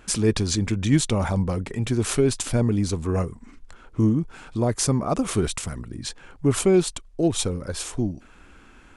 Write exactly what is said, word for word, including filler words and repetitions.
These letters introduced our humbug into the first families of Rome, who, like some other first families, were first also as fools.